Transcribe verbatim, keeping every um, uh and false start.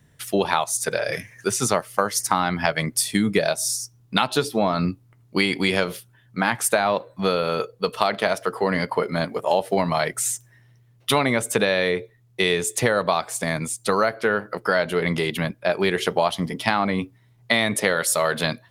full house today. This is our first time having two guests, not just one. We we have maxed out the the podcast recording equipment with all four mics. Joining us today is Tara Bockstans, Director of Graduate Engagement at Leadership Washington County, and Tara Sargent,